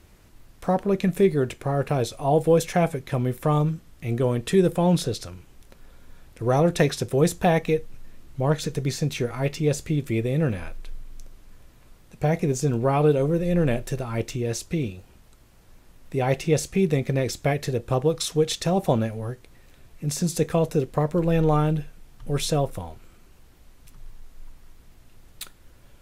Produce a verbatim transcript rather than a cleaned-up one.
properly configured to prioritize all voice traffic coming from and going to the phone system. The router takes the voice packet, marks it to be sent to your I T S P via the internet. The packet is then routed over the internet to the I T S P. The I T S P then connects back to the public switch telephone network and sends the call to the proper landline or cell phone.